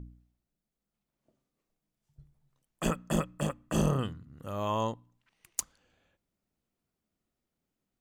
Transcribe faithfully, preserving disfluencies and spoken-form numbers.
Ja.